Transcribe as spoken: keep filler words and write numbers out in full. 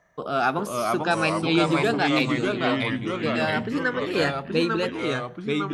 Uh, abang uh, suka abang, main uh, juga nggak kayak juga nggak? Apa sih namanya ya? Beyblade ya?